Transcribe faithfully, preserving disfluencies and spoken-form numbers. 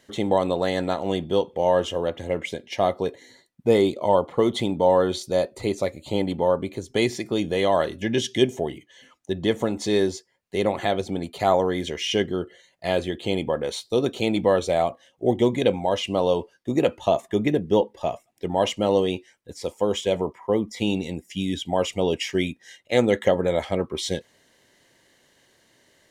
Protein Bar on the Land, not only Built bars are wrapped in one hundred percent chocolate, they are protein bars that taste like a candy bar because basically they are. They're just good for you. The difference is they don't have as many calories or sugar as your candy bar does. Throw the candy bars out or go get a marshmallow, go get a puff, go get a Built Puff. They're marshmallowy. It's the first ever protein infused marshmallow treat, and they're covered at one hundred percent.